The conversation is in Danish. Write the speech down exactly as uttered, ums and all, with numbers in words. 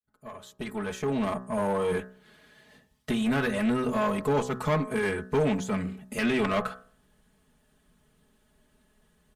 og spekulationer og øh, det ene og det andet. Og i går så kom øh, bogen, som alle jo nok